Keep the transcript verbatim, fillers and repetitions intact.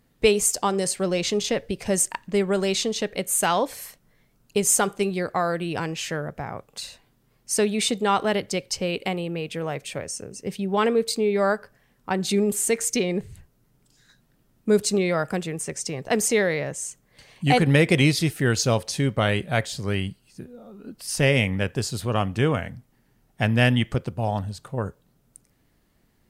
based on this relationship because the relationship itself is something you're already unsure about. So you should not let it dictate any major life choices. If you want to move to New York on June sixteenth, move to New York on June sixteenth. I'm serious. You and- could make it easy for yourself too by actually saying that this is what I'm doing. And then you put the ball in his court.